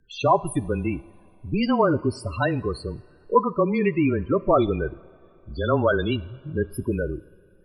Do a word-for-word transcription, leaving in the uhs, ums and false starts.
Shop సిబ్బంది బీదవాళ్లకు సహాయం కోసం ఒక కమ్యూనిటీ ఈవెంట్లో పాల్గొన్నారు. జనం వాళ్ళని మెచ్చుకున్నారు.